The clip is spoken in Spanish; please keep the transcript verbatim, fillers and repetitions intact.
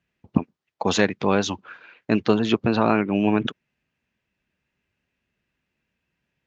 pa- coser y todo eso. Entonces yo pensaba en algún momento